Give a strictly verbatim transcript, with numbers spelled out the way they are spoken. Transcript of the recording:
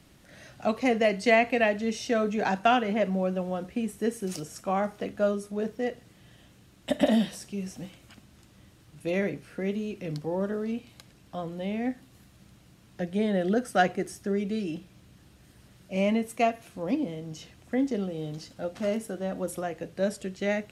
Okay, that jacket I just showed you, I thought it had more than one piece. This is a scarf that goes with it. Excuse me. Very pretty embroidery on there. Again, it looks like it's three D. And it's got fringe, fringe and linge. Okay, so that was like a duster jacket.